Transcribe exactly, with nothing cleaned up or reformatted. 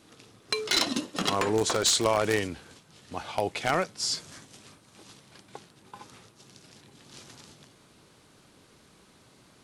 I will also slide in my whole carrots.